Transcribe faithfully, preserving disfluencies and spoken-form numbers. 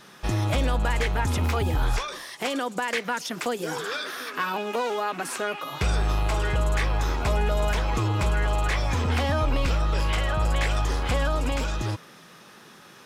Ain't nobody vouching for ya. Ain't nobody vouching for ya. I don't go out my circle. Oh Lord, oh Lord, oh Lord. Help me, help me, help me.